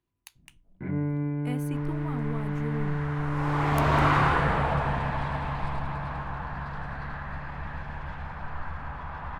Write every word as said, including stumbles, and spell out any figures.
ẹ sì tó wà wájú òun.